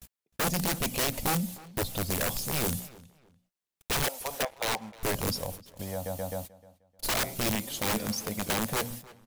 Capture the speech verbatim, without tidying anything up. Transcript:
Wenn Sie dir begegnen, wirst du sie auch sehen. Einen Wunderglauben fehlt uns oft mehr. Zu wenig scheint uns der Gedanke,